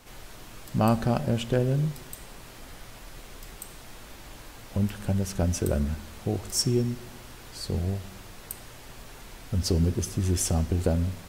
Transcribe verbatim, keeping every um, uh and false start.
Marker erstellen und kann das Ganze dann hochziehen. So. Und somit ist dieses Sample dann